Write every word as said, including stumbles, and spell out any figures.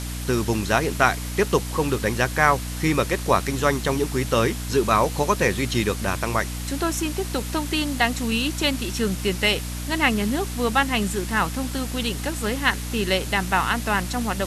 từ vùng giá hiện tại tiếp tục không được đánh giá cao khi mà kết quả kinh doanh trong những quý tới dự báo khó có thể duy trì được đà tăng mạnh. Chúng tôi xin tiếp tục thông tin đáng chú ý trên thị trường tiền tệ. Ngân hàng Nhà nước vừa ban hành dự thảo thông tư quy định các giới hạn tỷ lệ đảm bảo an toàn trong hoạt động